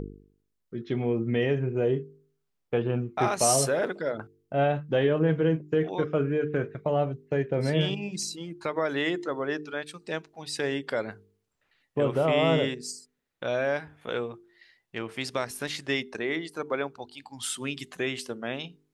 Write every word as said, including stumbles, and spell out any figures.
últimos meses aí, que a gente se Ah, fala. sério, cara? É, daí eu lembrei de você que você Pô, fazia, você, você falava disso aí também, né? sim, sim, trabalhei, trabalhei durante um tempo com isso aí, cara. Pô, Eu da hora. fiz, é, eu, eu fiz bastante day trade, trabalhei um pouquinho com swing trade também.